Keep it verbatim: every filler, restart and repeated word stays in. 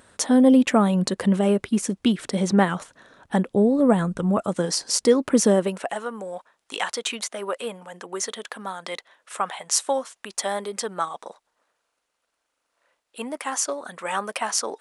eternally trying to convey a piece of beef to his mouth, and all around them were others, still preserving for evermore the attitudes they were in when the wizard had commanded, "From henceforth be turned into marble." In the castle and round the castle